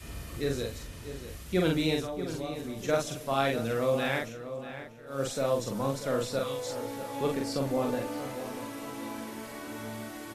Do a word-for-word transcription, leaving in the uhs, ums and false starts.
is it? Human beings always want to be justified in their own action. Ourselves amongst ourselves. Look at someone that